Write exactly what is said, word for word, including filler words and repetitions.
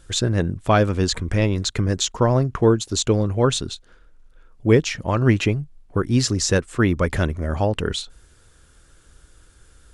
and five of his companions commenced crawling towards the stolen horses, which, on reaching, were easily set free by cutting their halters.